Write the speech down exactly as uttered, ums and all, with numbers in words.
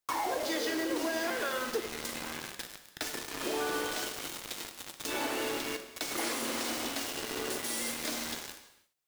Magician in the world.